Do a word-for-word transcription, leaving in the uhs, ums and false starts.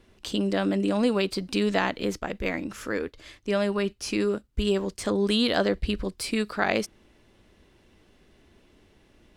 kingdom. And the only way to do that is by bearing fruit. The only way to be able to lead other people to Christ